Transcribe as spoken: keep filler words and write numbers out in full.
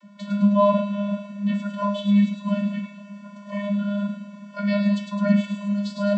to do a lot of uh, different types of music lately, and uh, I got inspiration from this last